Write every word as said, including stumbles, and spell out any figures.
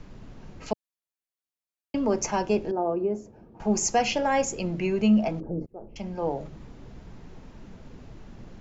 It will target lawyers who specialize in building and construction law.